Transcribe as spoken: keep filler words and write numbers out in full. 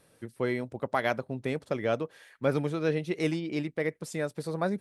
foi um pouco apagada com o tempo, tá ligado? Mas o Museu da Gente, ele, ele pega, tipo assim, as pessoas mais